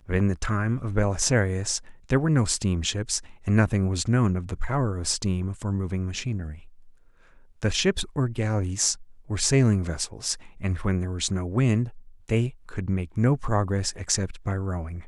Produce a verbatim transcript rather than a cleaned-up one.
But in the time of Belisarius, there were no steamships, and nothing was known of the power of steam for moving machinery. The ships or galleys were sailing vessels, and when there was no wind, they could make no progress except by rowing.